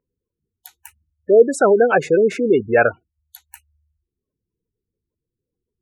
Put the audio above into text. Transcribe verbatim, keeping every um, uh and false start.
ɗaya bisa hudun ashirin shi ne biyar.